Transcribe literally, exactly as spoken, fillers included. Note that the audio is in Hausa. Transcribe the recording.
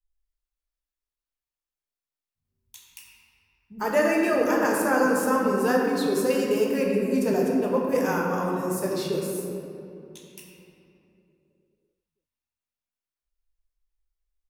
A daren yau ana sa ran samun zafi sosai da ya kai digiri talatin da bakwai a ma'aunin Celsius.